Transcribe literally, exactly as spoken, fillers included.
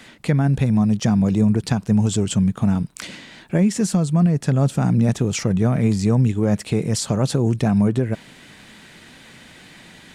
که من پیمان جمالی اون رو تقدیم حضورتون میکنم. رئیس سازمان اطلاعات و امنیت استرالیا ایزیو میگوید که اظهارات او در مورد